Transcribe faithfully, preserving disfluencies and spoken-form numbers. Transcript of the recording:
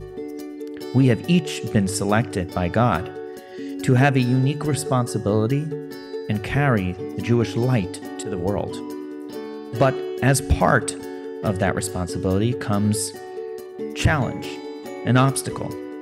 We have each been selected by God to have a unique responsibility and carry the Jewish light to the world. But as part of that responsibility comes challenge, an obstacle.